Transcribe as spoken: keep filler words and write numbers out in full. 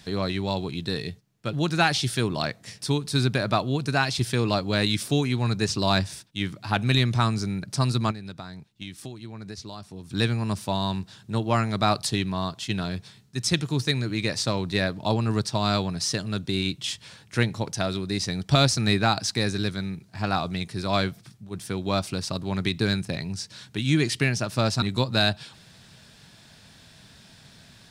You are, you are what you do. But what did that actually feel like? Talk to us a bit about what did that actually feel like where you thought you wanted this life, you've had million pounds and tons of money in the bank, you thought you wanted this life of living on a farm, not worrying about too much, you know, the typical thing that we get sold, yeah, I want to retire, I want to sit on a beach, drink cocktails, all these things. Personally, that scares the living hell out of me because I would feel worthless. I'd want to be doing things. But you experienced that firsthand. You got there.